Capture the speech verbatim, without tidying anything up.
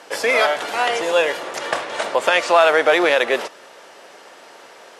See ya. Bye. See you later. Well, thanks a lot, everybody. We had a good